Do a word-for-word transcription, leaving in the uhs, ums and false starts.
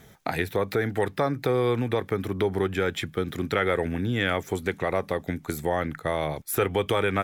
A, este o dată importantă, nu doar pentru Dobrogea, ci pentru întreaga Românie. A fost declarată acum câțiva ani ca sărbătoare